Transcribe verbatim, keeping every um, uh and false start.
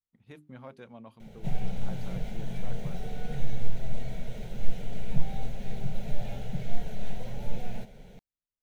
Hilft mir heute immer noch im beruflichen Alltag jeden Tag weiter.